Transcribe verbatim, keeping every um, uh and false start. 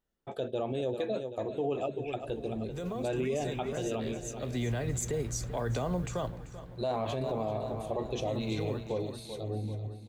الحبكة الدرامية وكده، أرطغرل أول حبكة درامية مليان حبكة درامية. of the United States are Donald Trump. لا عشان أنت ما اتفرجتش عليه كويس.